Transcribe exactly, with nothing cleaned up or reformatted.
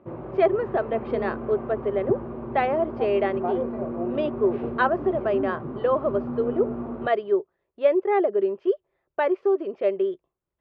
చర్మ సంరక్షణ ఉత్పత్తులను తయారు చేయడానికి మీకు అవసరమైన లోహ వస్తువులు మరియు యంత్రాల గురించి పరిశోధించండి.